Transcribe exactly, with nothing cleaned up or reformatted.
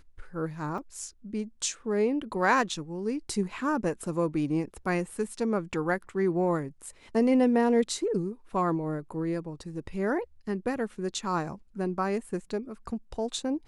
perhaps, be trained gradually to habits of obedience by a system of direct rewards, and in a manner, too, far more agreeable to the parent and better for the child than by a system of compulsion